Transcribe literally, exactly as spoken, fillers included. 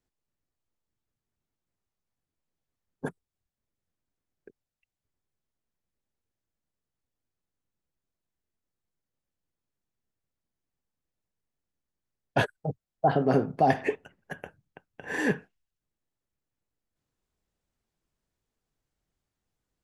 大满贯。